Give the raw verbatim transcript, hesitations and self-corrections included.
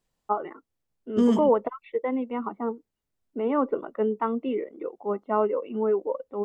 漂亮。嗯，不过嗯我当时在那边好像没有怎么跟当地人有过交流，因为我都